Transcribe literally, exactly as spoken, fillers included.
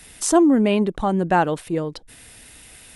Some remained upon the battlefield.